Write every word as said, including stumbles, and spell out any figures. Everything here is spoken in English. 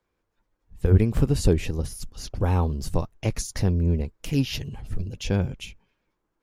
Voting for the Socialists was grounds for excommunication from the church.